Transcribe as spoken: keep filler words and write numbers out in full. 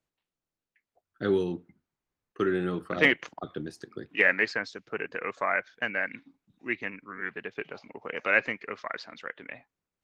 I will put it in oh five I think it, optimistically. Yeah, it makes sense to put it to oh five, and then we can remove it if it doesn't look like it. But I think oh five sounds right to me.